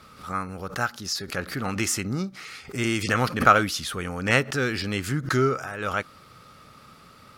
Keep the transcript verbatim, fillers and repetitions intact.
Un retard qui se calcule en décennies. Et évidemment, je n'ai pas réussi, soyons honnêtes. Je n'ai vu qu'à l'heure actuelle,